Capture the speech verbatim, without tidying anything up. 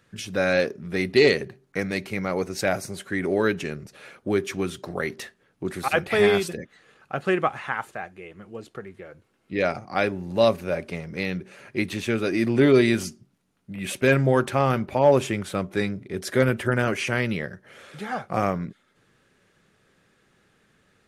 that they did, and they came out with Assassin's Creed Origins, which was great, which was fantastic. I played, I played about half that game. It was pretty good. Yeah, I loved that game, and it just shows that it literally is. You spend more time polishing something, it's going to turn out shinier. Yeah. Um.